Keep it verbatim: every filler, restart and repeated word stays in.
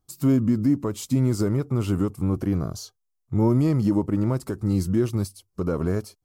Чувство беды почти незаметно живет внутри нас. Мы умеем его принимать как неизбежность, подавлять,